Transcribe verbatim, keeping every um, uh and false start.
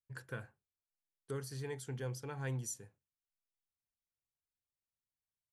Kıta. Dört seçenek sunacağım sana, hangisi?